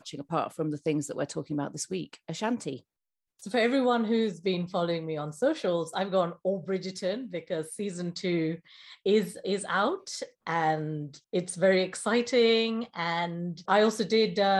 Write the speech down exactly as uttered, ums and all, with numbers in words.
apart from the things that we're talking about this week. Ashanti. So for everyone who's been following me on socials, I've gone all Bridgerton because season two is, is out and it's very exciting. And I also did uh,